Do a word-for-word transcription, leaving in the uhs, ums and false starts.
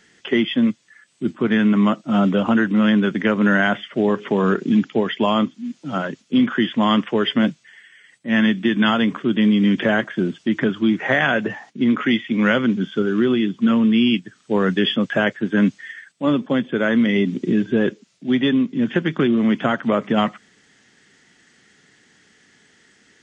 education. We put in the, uh, the one hundred million dollars that the governor asked for for enforced law, uh, increased law enforcement, and it did not include any new taxes because we've had increasing revenues, so there really is no need for additional taxes. And one of the points that I made is that we didn't, you know, typically when we talk about the opportunity